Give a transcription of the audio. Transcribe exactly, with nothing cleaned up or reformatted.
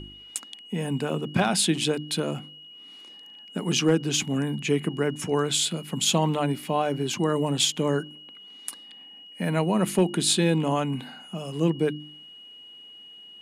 And uh, the passage that uh, that was read this morning, Jacob read for us uh, from Psalm ninety-five, is where I want to start. And I want to focus in on a little bit